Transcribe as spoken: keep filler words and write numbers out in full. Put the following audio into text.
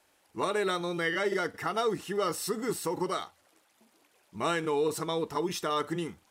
我らの願いが叶う日はすぐそこだ。前の王様を倒した悪人、